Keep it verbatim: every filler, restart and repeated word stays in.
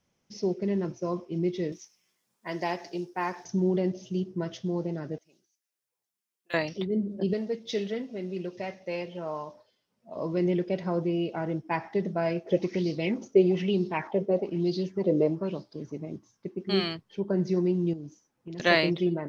soak in and absorb images, and that impacts mood and sleep much more than other things. Right. Even even with children, when we look at their uh, uh, when they look at how they are impacted by critical events, they're usually impacted by the images they remember of those events, typically mm. through consuming news in a right. secondary manner.